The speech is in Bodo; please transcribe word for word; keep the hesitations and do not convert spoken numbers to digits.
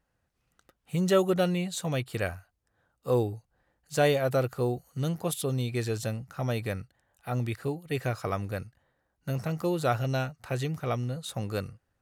हिन्जाव गोदाननि समायखिरा: औ, जाय आदारखौ नों खस्थ'नि गेजेरजों खामायगोन आं बिखौ रैखा खालामगोन, नोंथांखौ जाहोना थाजिम खालामनो संगोन।